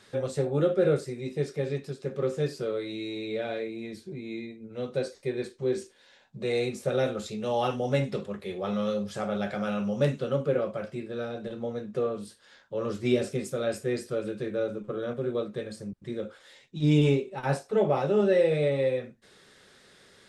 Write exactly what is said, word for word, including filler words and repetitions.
seguro, pero si dices que has hecho este proceso y, ah, y- y notas que después de instalarlo, si no al momento, porque igual no usabas la cámara al momento, ¿no? Pero a partir de la- del momento o los días que instalaste esto has detectado el problema, pues igual tiene sentido. ¿Y has probado de